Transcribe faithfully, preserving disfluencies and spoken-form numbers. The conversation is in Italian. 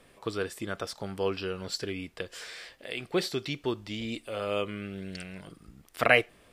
cosa destinata a sconvolgere le nostre vite. In questo tipo di um, fretta